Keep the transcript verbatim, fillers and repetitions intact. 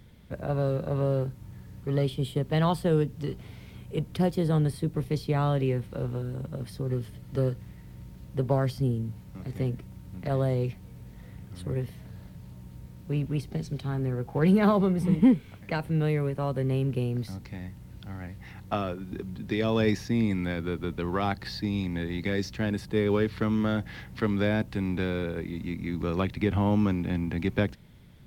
of a, of a relationship. And also it, it touches on the superficiality of, of, a, of sort of the, the bar scene, okay. I think. Okay. L A, sort of, we, we spent some time there recording albums and got familiar with all the name games. Okay. All right. Uh, the, the L A scene, the, the the the rock scene. Are you guys trying to stay away from uh, from that? And uh, you, you uh, like to get home and and uh, get back to